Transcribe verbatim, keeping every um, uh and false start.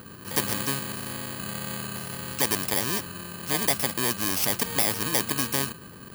Gia đình khỏe, vốn đã không ưa gì sở thích mạo hiểm nào của Peter.